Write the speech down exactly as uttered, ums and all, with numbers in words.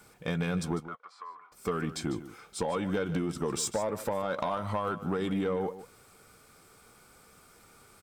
and ends with thirty-two. So all you've got to do is go to Spotify, iHeartRadio,